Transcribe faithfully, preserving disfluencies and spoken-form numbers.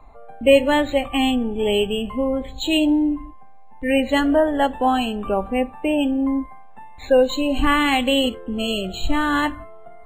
There was a young lady whose chin resembled the point of a pin, so she had it made sharp